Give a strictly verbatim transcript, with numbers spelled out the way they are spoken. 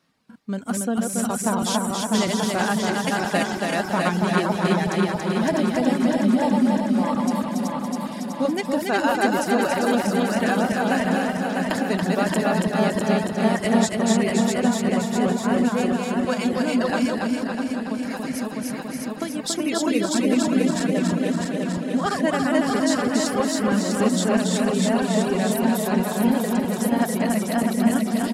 من أصل تسعة عشر من الإنشاءات الأكثر فعالية في هذا الكلام ومن الكفاءات التي تتوفر أخذ المبادرات طيب شوي شوي شوي شوي مؤخرا على